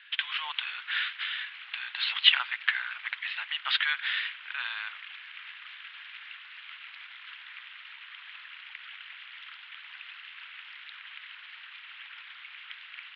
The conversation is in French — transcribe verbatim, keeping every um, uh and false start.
toujours de, de, de sortir avec, euh, avec mes amis parce que euh,